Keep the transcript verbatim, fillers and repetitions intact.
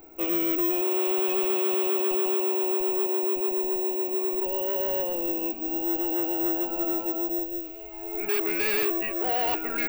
Les blés qui sont plus